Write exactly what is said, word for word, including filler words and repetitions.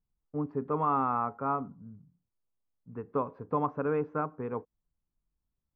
Un, se toma acá de todo, se toma cerveza, pero